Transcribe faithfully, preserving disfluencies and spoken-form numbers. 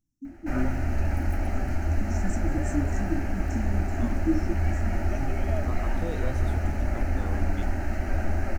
Après, là, c'est surtout qu'il porte un rugby.